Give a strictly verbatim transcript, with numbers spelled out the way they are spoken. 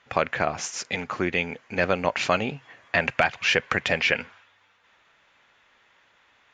podcasts, including Never Not Funny and Battleship Pretension.